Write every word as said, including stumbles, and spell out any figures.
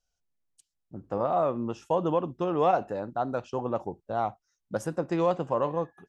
انت بقى مش فاضي برضه طول الوقت، يعني انت عندك شغلك وبتاع، بس انت بتيجي وقت فراغك